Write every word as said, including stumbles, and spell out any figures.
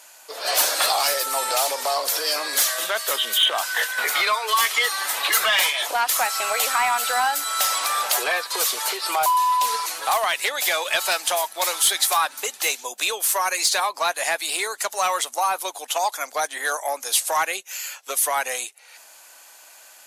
I had no doubt about them. That doesn't suck. If you don't like it, too bad. Last question. Were you high on drugs? Last question. Kiss my... All right, here we go. F M Talk one oh six point five Midday Mobile, Friday style. Glad to have you here. A couple hours of live local talk, and I'm glad you're here on this Friday, the Friday